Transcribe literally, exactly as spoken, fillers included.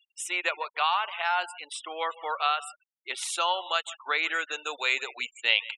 see that what God has in store for us is so much greater than the way that we think.